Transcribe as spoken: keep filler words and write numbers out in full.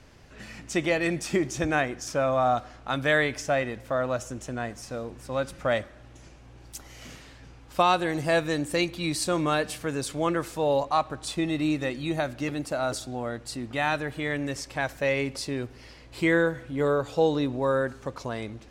to get into tonight. So uh, I'm very excited for our lesson tonight. So, so let's pray. Father in heaven, thank you so much for this wonderful opportunity that you have given to us, Lord, to gather here in this cafe to hear your holy word proclaimed.